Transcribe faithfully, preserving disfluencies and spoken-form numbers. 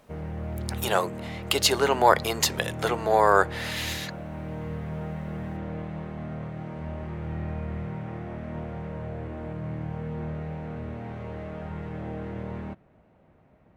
you know, get you a little more intimate, a little more